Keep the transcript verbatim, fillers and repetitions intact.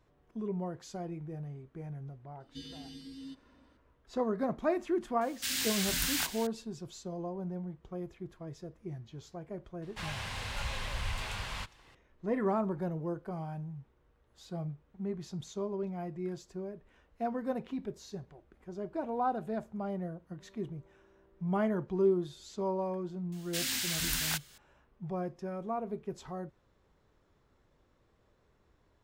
a little more exciting than a band-in-the-box track. So we're going to play it through twice, then we have three choruses of solo, and then we play it through twice at the end, just like I played it now. Later on, we're going to work on some maybe some soloing ideas to it, and we're going to keep it simple because I've got a lot of F minor, or excuse me, minor blues solos and riffs and everything, but uh, a lot of it gets hard.